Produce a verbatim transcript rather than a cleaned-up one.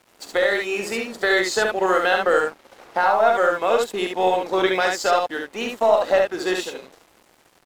It's very easy, it's very simple to remember. However, most people, including myself, your default head position